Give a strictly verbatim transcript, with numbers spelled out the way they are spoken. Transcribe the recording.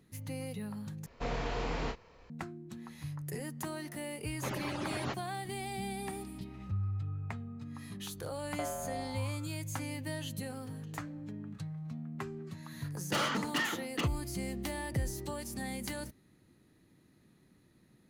Вперед. Ты только искренне поверь, что исцеление тебя ждет. Заблудший у тебя Господь найдет.